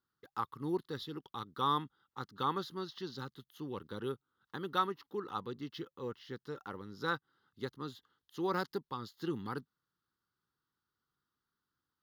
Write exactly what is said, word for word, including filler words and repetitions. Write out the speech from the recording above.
اکھنوٗر تحصیلُک اکھ گام اتھ گامَس منٛز چھِ زٕ ہتھ تہٕ ژور گَرٕ اَمہِ گامٕچ کُل آبٲدی چھِ أٹھ شیٚتھ تہٕ ارونزاہ یَتھ منٛز ژور ہتھ تہٕ پانٛژتٕرہ مرد